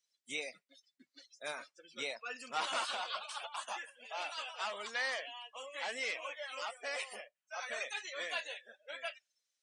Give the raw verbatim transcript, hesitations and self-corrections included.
예. 야, 잠시만, 예. 빨리 좀. 아, 아, 원래, 아니, 앞에, 자, 앞에, 여기까지, 여기까지, 예. 여기까지.